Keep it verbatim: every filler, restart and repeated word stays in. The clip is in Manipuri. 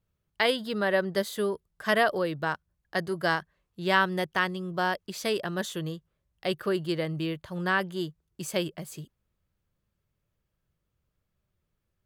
ꯑꯩꯒꯤ ꯃꯔꯝꯗꯁꯨ ꯈꯔ ꯑꯣꯏꯕ ꯑꯗꯨꯒ ꯌꯥꯝꯅ ꯇꯥꯅꯤꯡꯕ ꯏꯁꯩ ꯑꯃꯁꯨꯅꯤ ꯑꯩꯈꯣꯏꯒꯤ ꯔꯟꯕꯤꯔ ꯊꯧꯅꯥꯒꯤ ꯏꯁꯩ ꯑꯁꯤ꯫